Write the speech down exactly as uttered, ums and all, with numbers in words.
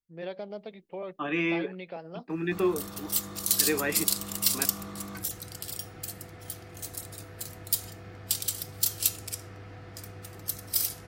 मेरा करना था कि थोड़ा अरे टाइम निकालना। तुमने तो, अरे भाई मैं